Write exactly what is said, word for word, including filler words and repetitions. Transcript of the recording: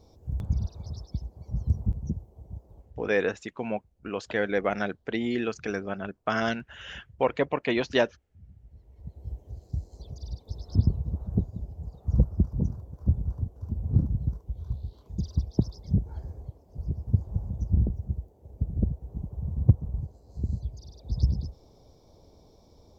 Poder, así como los que le van al P R I, los que les van al P A N. ¿Por qué? Porque ellos ya